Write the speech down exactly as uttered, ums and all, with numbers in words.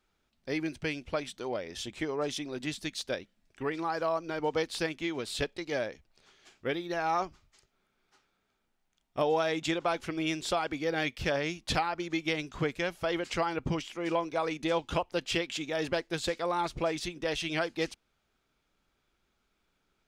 Evens being placed away. Secure Racing Logistics stake. Green light on. No more bets. Thank you. We're set to go. Ready now. Away, Jitterbug from the inside began okay. Tarby began quicker. Favourite trying to push through. Long Gully Dell copped the check. She goes back to second last placing. Dashing Hope gets...